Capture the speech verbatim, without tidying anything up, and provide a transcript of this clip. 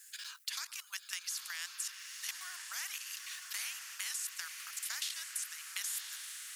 Talking with these friends, they weren't ready. They missed their professions. They missed the